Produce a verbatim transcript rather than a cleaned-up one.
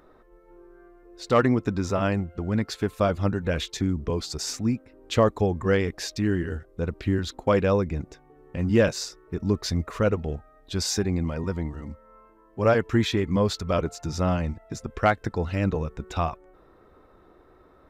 Starting with the design, the Winix fifty-five hundred dash two boasts a sleek, charcoal gray exterior that appears quite elegant. And yes, it looks incredible just sitting in my living room. What I appreciate most about its design is the practical handle at the top.